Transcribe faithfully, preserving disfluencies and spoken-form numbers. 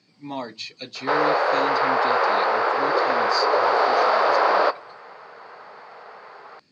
March, a jury found him guilty of three counts of official misconduct.